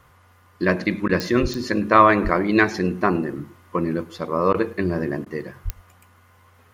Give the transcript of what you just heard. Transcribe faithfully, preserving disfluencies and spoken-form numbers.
La tripulación se sentaba en cabinas en tándem, con el observador en la delantera.